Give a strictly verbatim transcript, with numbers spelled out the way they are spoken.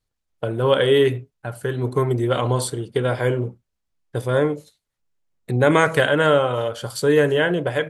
فاللي هو ايه، فيلم كوميدي بقى مصري كده حلو، انت فاهم. انما كأنا شخصيا يعني بحب